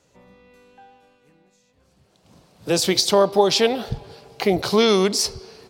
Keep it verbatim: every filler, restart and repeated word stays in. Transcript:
This week's Torah portion concludes